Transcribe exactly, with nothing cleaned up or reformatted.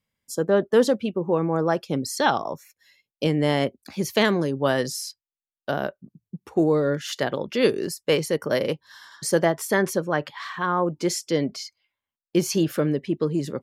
So th- those are people who are more like himself in that his family was uh, poor shtetl Jews, basically. So that sense of like, how distant is he from the people he's